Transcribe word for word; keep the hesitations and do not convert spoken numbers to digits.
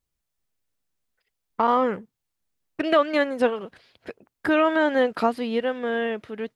아, 근데 언니, 언니, 저, 그, 그러면은 가수 이름을 부를